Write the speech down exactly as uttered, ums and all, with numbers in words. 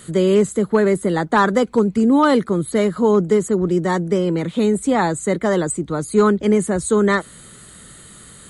De este jueves en la tarde continuó el Consejo de Seguridad de Emergencia acerca de la situación en esa zona.